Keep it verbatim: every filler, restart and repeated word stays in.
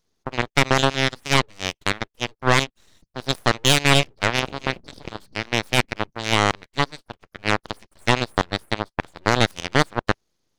con el tema de la universidad de calor virtual, entonces también él, había momentos en los que él me decía que no podía darme clases porque tenía otras situaciones tal vez temas personales y demás,